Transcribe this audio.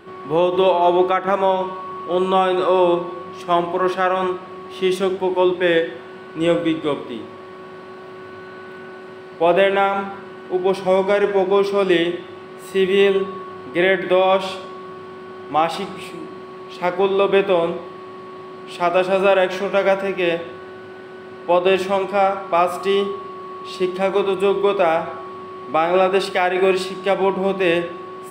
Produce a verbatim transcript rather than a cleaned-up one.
ভৌত অবকাঠামো উন্নয়ন ও সম্প্রসারণ শীর্ষক প্রকল্পে নিয়োগ বিজ্ঞপ্তি। পদের নাম উপসহকারী প্রকৌশলী, সিভিল, গ্রেড দশ, মাসিক সাকুল্য বেতন সাতাশ হাজার একশো টাকা থেকে। পদের সংখ্যা পাঁচটি। শিক্ষাগত যোগ্যতা বাংলাদেশ কারিগরি শিক্ষা বোর্ড হতে